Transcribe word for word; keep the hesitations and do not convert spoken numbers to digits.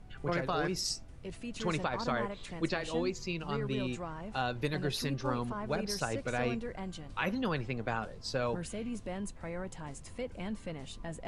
which I'd always it features twenty-five, sorry, which I'd always seen on the uh, Vinegar Syndrome website, but I I didn't know anything about it. So Mercedes-Benz prioritized fit and finish as